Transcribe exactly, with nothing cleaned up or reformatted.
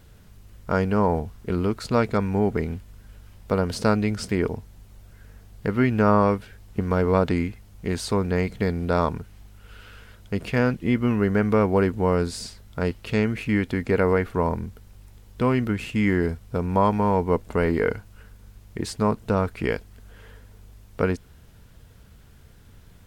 I know it looks like I'm moving, but I'm standing still. Every nerve in my body is so naked and dumb. I can't even remember what it was I came here to get away from. Don't even hear the murmur of a prayer. It's not dark yet, but it's